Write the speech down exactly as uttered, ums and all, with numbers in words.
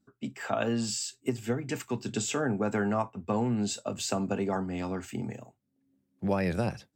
because it's very difficult to discern whether or not the bones of somebody are male or female. Why is that?